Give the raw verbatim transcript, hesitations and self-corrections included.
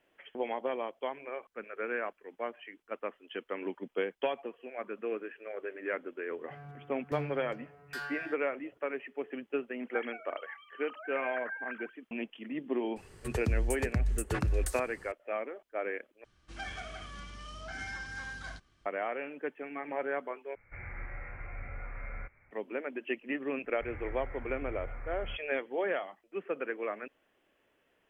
Vom avea la toamnă P N R R aprobat și gata să începem lucru pe toată suma de douăzeci și nouă de miliarde de euro. Este un plan realist și fiind realist are și posibilități de implementare. Cred că am găsit un echilibru între nevoile noastre de dezvoltare ca țară, care, care are încă cel mai mare abandon, probleme, deci echilibru între a rezolva problemele astea și nevoia dusă de regulament.